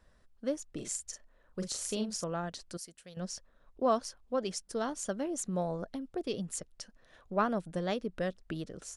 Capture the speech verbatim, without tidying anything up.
This beast, which seemed so large to Citrinus, was what is to us a very small and pretty insect, one of the ladybird beetles.